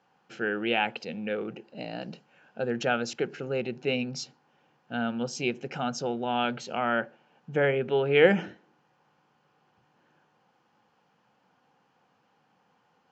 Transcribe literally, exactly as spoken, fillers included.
for React and Node and other JavaScript related things. Um, we'll see if the console logs are variable here.